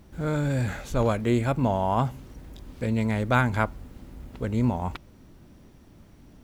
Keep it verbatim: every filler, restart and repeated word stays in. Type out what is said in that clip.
สวัสดีครับหมอเป็นยังไงบ้างครับวันนี้หมอ